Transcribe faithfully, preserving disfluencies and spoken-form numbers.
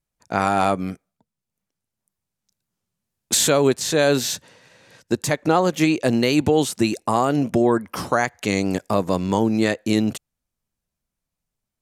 Um, so it says the technology enables the onboard cracking of ammonia into